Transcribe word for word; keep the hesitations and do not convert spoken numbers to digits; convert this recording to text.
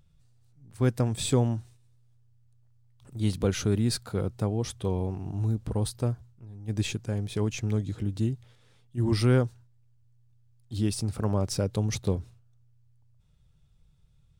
в этом всем есть большой риск того, что мы просто не досчитаемся очень многих людей. И уже есть информация о том, что